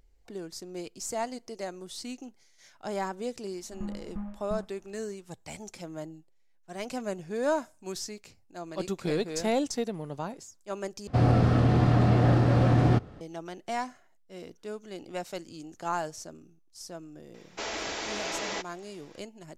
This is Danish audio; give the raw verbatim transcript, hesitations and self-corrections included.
oplevelse med, særligt det der musikken, og jeg har virkelig sådan øh, prøvet at dykke ned i, hvordan kan man, hvordan kan man høre musik, når man og ikke du kan, kan jo ikke høre. Tale til dem undervejs. Jo, men de, når man er øh, døvblind, i hvert fald i en grad, som, som øh, så mange jo enten har